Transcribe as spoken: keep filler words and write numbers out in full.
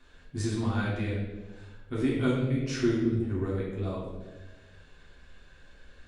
This is my idea of the only true and heroic love.